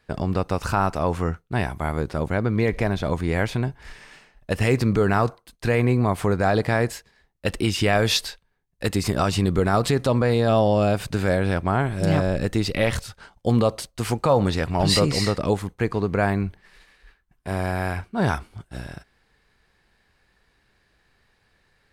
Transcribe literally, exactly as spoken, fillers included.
Omdat dat gaat over, nou ja, waar we het over hebben. Meer kennis over je hersenen. Het heet een burn-out training, maar voor de duidelijkheid, het is juist... Het is, als je in de burn-out zit, dan ben je al even te ver, zeg maar. Ja. Uh, het is echt om dat te voorkomen, zeg maar. Om dat, om dat overprikkelde brein... Uh, nou ja... Uh,